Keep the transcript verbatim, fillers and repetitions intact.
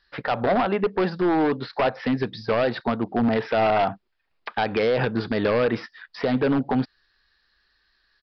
ficar bom ali depois do, dos quatrocentos episódios, quando começa a, a guerra dos melhores. Você ainda não consegue